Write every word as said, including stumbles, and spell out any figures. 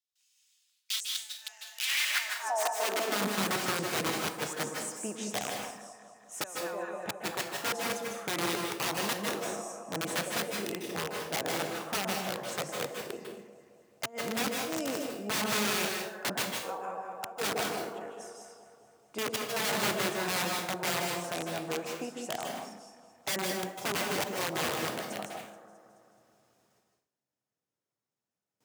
Speech cells. So Pascal was pretty obvious when he said fifty, or rather Krumholtz said fifty. And it makes me wonder about other languages. Do other languages have around the same number of speech cells? And then what the limits are?